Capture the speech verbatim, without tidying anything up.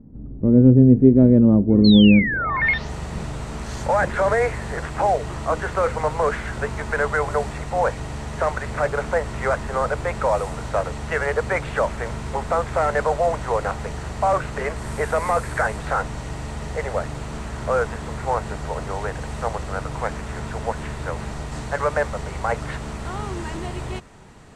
Porque eso significa que no me acuerdo muy bien. Alright, Tommy, it's Paul. I just heard from a mush that you've been a real naughty boy. Somebody's taken offence to you acting like the big guy all of a sudden. Giving it a big shot thing. Well, don't say I never warned you or nothing. Boasting is a mug's game, son. Anyway, I heard there's some prices put on your head and someone's gonna have a crack at you, so watch yourself. And remember me, mate.